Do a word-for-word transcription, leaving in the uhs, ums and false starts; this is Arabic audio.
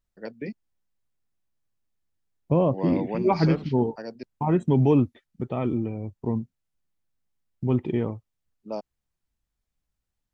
الحاجات دي اه، في في وويندوز واحد سيرفر اسمه الحاجات دي. واحد اسمه بولت بتاع الفرونت. بولت اي ار. لا